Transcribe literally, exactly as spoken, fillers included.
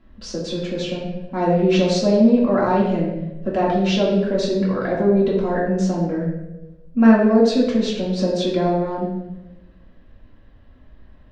said Sir Tristram, either he shall slay me or I him, but that he shall be christened or ever we depart in sunder. My lord Sir Tristram, said Sir Galleron,